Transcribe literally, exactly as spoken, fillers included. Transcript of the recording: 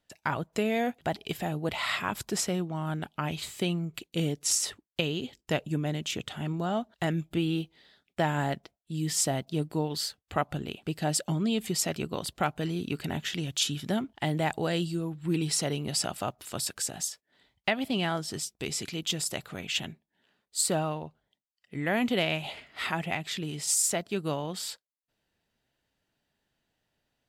out there. But if I would have to say one, I think it's A, that you manage your time well, and B, that you set your goals properly, because only if you set your goals properly, you can actually achieve them. And that way you're really setting yourself up for success. Everything else is basically just decoration. So learn today how to actually set your goals,